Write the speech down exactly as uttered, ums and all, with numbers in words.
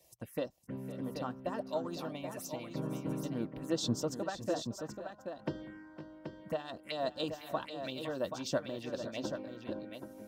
the fifth in the tonic. That always remains the same in the position. So let's go back to that. So let's go back to that. That uh, A flat major, that G sharp major that I made.